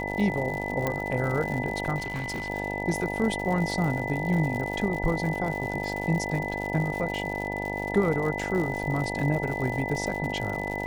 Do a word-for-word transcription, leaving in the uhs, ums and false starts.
Evil, or error and its consequences, is the firstborn son of the union of two opposing faculties, instinct and reflection. Good or truth must inevitably be the second child,